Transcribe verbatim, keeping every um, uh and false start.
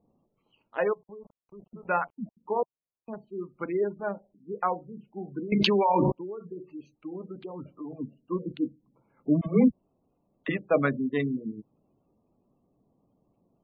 Aí eu fui estudar. Qual foi a surpresa de, ao descobrir que o autor desse estudo, que é um, um estudo que o mundo cita, mas ninguém